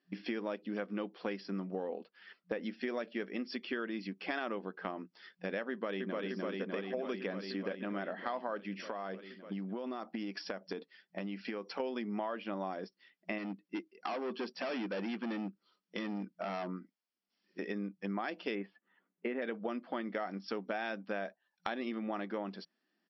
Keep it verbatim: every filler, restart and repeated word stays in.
You feel like you have no place in the world, that you feel like you have insecurities you cannot overcome, that everybody, everybody knows that they hold against you, that no matter how hard you try, you will not be accepted, and you feel totally marginalized. And it, I will just tell you that even in in um, in in my case, it had at one point gotten so bad that I didn't even want to go into